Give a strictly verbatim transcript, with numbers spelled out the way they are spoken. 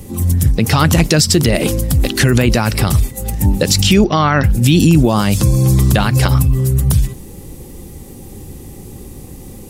Then contact us today at curvey dot com. That's Q R V E Y dot com.